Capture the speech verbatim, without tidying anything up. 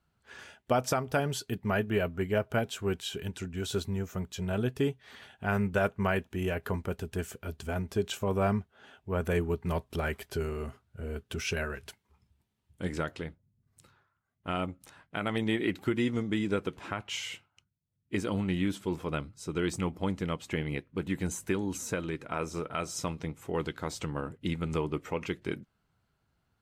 But sometimes it might be a bigger patch which introduces new functionality, and that might be a competitive advantage for them where they would not like to uh, to share it. Exactly. Um, and I mean, it, it could even be that the patch is only useful for them, so there is no point in upstreaming it, but you can still sell it as as something for the customer, even though the project did.